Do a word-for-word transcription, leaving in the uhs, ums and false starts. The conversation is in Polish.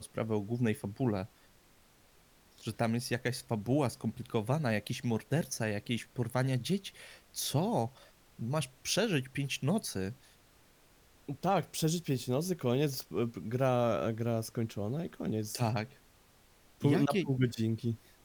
sprawę o głównej fabule, że tam jest jakaś fabuła skomplikowana, jakiś morderca, jakieś porwania dzieci. Co? Masz przeżyć pięć nocy. Tak, przeżyć pięć nocy, koniec, gra, gra skończona i koniec. Tak. Pół, Jakie... Na pół godzinki.